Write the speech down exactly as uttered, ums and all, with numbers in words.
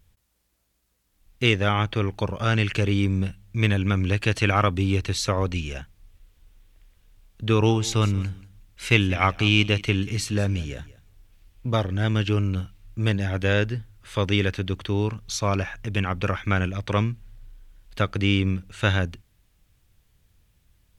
إذاعة القرآن الكريم من المملكة العربية السعودية. دروس في العقيدة الإسلامية. برنامج من إعداد فضيلة الدكتور صالح بن عبد الرحمن الأطرم. تقديم فهد.